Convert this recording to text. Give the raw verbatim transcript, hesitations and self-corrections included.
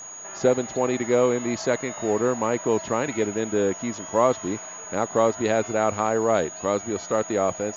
seven twenty to go in the second quarter. Michael trying to get it into Keeson Crosby. Now Crosby has it out high right. Crosby will start the offense.